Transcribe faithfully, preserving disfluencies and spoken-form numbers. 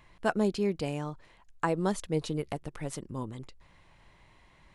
But, my dear Dale, I must mention it at the present moment.